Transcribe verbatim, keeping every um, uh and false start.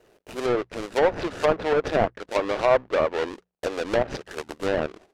he made a convulsive frontal attack upon the hobgoblin, and the massacre began.